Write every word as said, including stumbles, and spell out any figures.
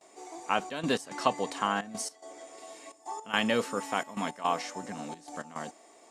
I've done this a couple times, and I know for a fact, oh my gosh, we're gonna lose Bernard.